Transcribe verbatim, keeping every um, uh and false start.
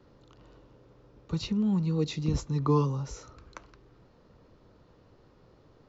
почему у него чудесный голос